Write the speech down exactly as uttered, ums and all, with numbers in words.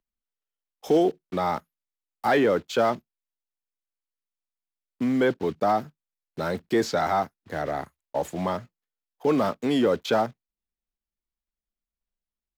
hụ na ayọcha mmepụta na nkesa ha gara ọfụma, hụ na nnyocha